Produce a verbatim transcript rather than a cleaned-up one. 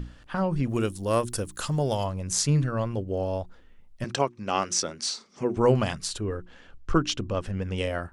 How he would have loved to have come along and seen her on the wall and talked nonsense, a romance to her, perched above him in the air.